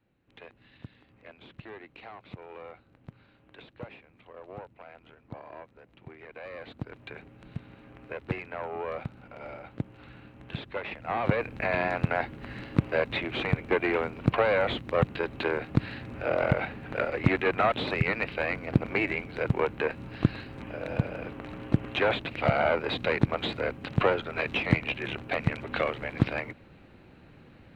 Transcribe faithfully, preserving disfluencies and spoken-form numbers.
in Security Council uh, discussions where war plans are involved that we had asked that uh, there be no uh, uh, discussion of it, and uh, that you've seen a good deal in the press, but that uh, uh, uh, you did not see anything in the meetings that would uh, uh, justify the statements that the President had changed his opinion because of anything.